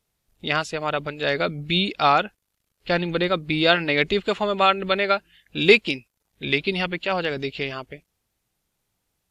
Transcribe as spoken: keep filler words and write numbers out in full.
यहाँ से हमारा बन जाएगा बी आर, क्या नहीं बनेगा, बी आर नेगेटिव के फॉर्म में बाहर बनेगा, लेकिन लेकिन यहाँ पे क्या हो जाएगा, देखिए यहाँ पे